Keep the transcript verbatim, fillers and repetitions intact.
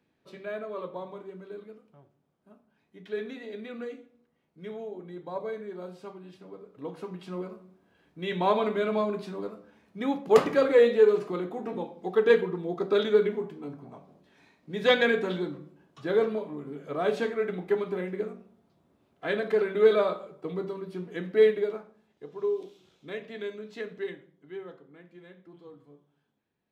చిన్న ఆయన వాళ్ళ బామ్మర్ది ఎమ్మెల్యేలు కదా. ఇట్లా ఎన్ని ఎన్ని ఉన్నాయి. నువ్వు నీ బాబాయ్ని రాజ్యసభ చేసినావు కదా, లోక్సభ ఇచ్చినావు కదా, నీ మామను మేనమామని ఇచ్చినావు కదా. నువ్వు పొలిటికల్గా ఏం చేయదలుచుకోవాలి. కుటుంబం ఒకటే కుటుంబం, ఒక తల్లిదండ్రి పుట్టింది అనుకున్నాం. నిజంగానే తల్లిదండ్రులు జగన్మోహన్ రాజశేఖర రెడ్డి ముఖ్యమంత్రి అయింది కదా, అయినాక రెండు వేల తొంభై తొమ్మిది నుంచి ఎంపీ అయింది కదా. ఎప్పుడు నైన్టీ నైన్ నుంచి ఎంపీ అయింది వివేకం, ninety nine two thousand four